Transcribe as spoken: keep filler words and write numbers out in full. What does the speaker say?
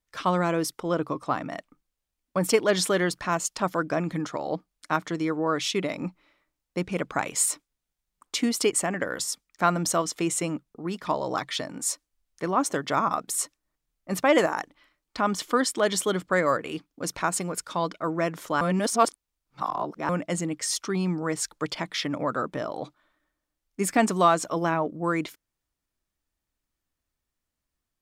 Colorado's political climate. When state legislators passed tougher gun control after the Aurora shooting, they paid a price. Two state senators found themselves facing recall elections. They lost their jobs. In spite of that, Tom's first legislative priority was passing what's called a red flag, known as an extreme risk protection order bill. These kinds of laws allow worried